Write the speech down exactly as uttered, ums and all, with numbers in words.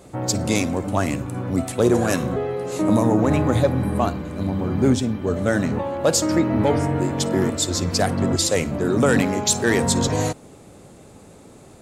It's a game we're playing. We play to win. And when we're winning, we're having fun. And when we're losing, we're learning. Let's treat both of the experiences exactly the same. They're learning experiences.